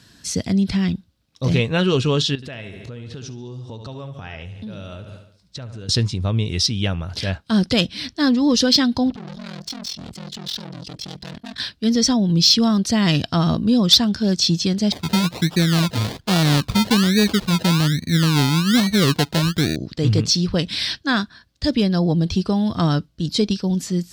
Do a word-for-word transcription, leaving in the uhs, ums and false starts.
是 anytime。OK， 那如果说是在关于特殊或高关怀呃、嗯、这样子的申请方面也是一样嘛？对啊、呃，对。那如果说像公读的话，近期也在做受理的阶段。那原则上，我们希望在呃没有上课的期间，在暑假的期间呢，呃，同学们、弱势同学们，你们也一样会有一个公读的一个机会。嗯、那特别呢，我们提供呃比最低工资